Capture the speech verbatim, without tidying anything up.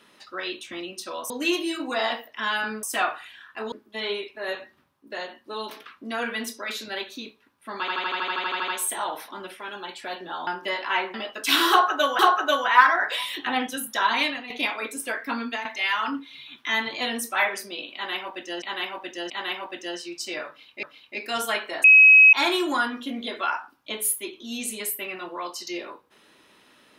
great training tools. I'll leave you with, um, so I will, the, the, the little note of inspiration that I keep for my, my, my, my, myself on the front of my treadmill, um, that I'm at the top of the top of the ladder and I'm just dying and I can't wait to start coming back down, and it inspires me, and I hope it does, and I hope it does, and I hope it does you too. It, it goes like this: anyone can give up. It's the easiest thing in the world to do.